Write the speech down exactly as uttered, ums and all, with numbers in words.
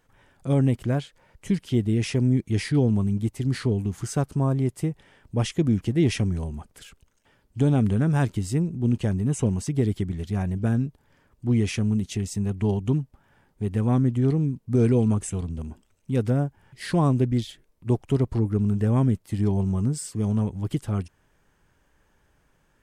Örnekler, Türkiye'de yaşamıyor, yaşıyor olmanın getirmiş olduğu fırsat maliyeti, başka bir ülkede yaşamıyor olmaktır. Dönem dönem herkesin bunu kendine sorması gerekebilir. Yani ben bu yaşamın içerisinde doğdum ve devam ediyorum, böyle olmak zorunda mı? Ya da şu anda bir doktora programını devam ettiriyor olmanız ve ona vakit harcamanız